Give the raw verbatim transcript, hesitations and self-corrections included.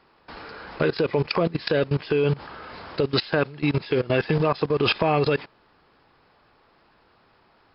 like I said, from twenty-seven turn to the seventeen turn. I think that's about as far as I